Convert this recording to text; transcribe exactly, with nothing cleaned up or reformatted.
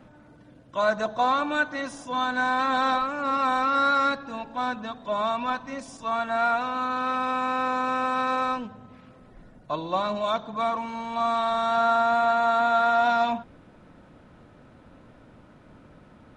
قد قامت الصلاة قد قامت الصلاة الله أكبر الله